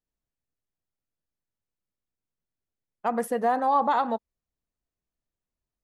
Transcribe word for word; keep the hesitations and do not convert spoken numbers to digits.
اه بس ده نوع بقى